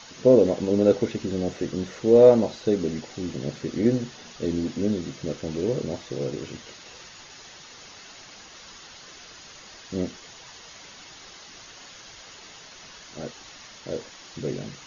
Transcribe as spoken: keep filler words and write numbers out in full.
Oh, bah, le Monaco, je sais qu'ils en ont fait une fois. Marseille, bah, du coup, ils en ont fait une. Et nous, une, vu qu'ils m'attendent deux. Non, c'est vrai, logique. Mm. Ouais, ouais, Bayern.